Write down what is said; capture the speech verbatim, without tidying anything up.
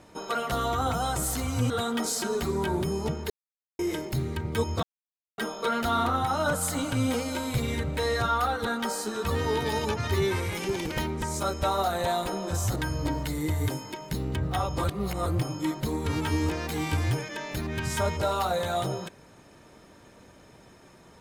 प्रणासी lung स्वरूप दुकान प्रणासी दयालंग स्वरूपे सदायंग संगे अभंग विभूति सदायंग